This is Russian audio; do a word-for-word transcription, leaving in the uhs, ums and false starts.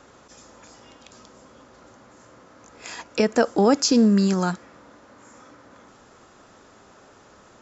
это очень мило